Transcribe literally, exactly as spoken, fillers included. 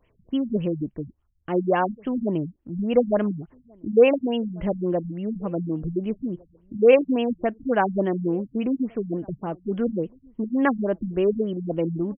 ಹೀಗೆ ಹೇಳಿತು: ಅಯ್ಯ ಚೂದನೆ, ವೀರಧರ್ಮ, ಏಳನೇ ಯುದ್ಧರಂಗದ ವ್ಯೂಹವನ್ನು ಭೇದಿಸಿ ಏಳನೇ ಶತ್ರುರಾಜನನ್ನು ಹಿಡಿಸುವಂತಹ ಕುದುರೆ ನಿನ್ನ ಹೊರತು ಬೇರೆ ಇಲ್ಲವೆಂದು